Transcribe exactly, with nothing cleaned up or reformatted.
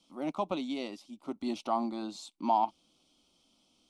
in a couple of years, he could be as strong as Mark